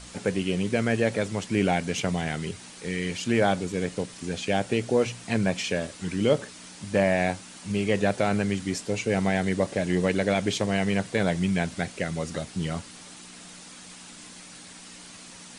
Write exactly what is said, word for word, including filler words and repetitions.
pedig én ide megyek, ez most Lillard és a Miami. És Lillard azért egy top tízes játékos, ennek se örülök, de még egyáltalán nem is biztos, hogy a Miamiba kerül, vagy legalábbis a Miaminak tényleg mindent meg kell mozgatnia.